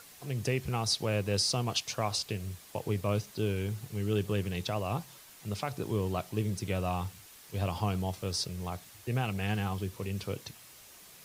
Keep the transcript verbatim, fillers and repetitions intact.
something deep in us where there's so much trust in what we both do, and we really believe in each other. And the fact that we were like living together, we had a home office, and like the amount of man hours we put into it to